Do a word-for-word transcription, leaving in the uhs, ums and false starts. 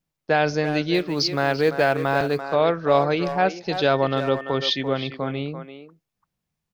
در زندگی روزمره در محل کار راههایی هست که جوانان را پشتیبانی کنیم؟